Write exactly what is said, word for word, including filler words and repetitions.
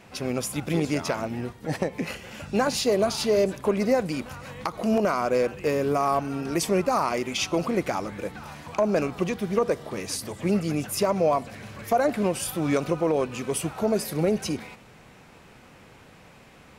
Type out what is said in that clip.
Siamo i nostri primi dieci anni. nasce, nasce con l'idea di accomunare eh, la, le sonorità Irish con quelle calabre. Almeno il progetto pilota è questo, quindi iniziamo a fare anche uno studio antropologico su come strumenti